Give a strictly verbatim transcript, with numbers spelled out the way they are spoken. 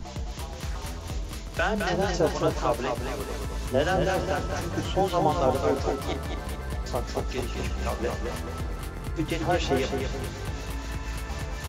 Ben nedense buna tabir etmiyorum. Neden dersen çünkü son zamanlarda böyle çok çok gelişmiş bir tablet. Bütün her şeyi yapıyor.